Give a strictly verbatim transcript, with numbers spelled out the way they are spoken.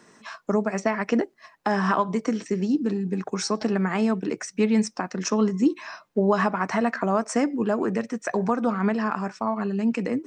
ربع ساعة كده، هابديت السي في بالكورسات اللي معايا وبالاكسبيرينس بتاعت الشغل دي، وهبعتها لك على واتساب. ولو قدرت تس... وبرضه هعملها هرفعه على لينكد ان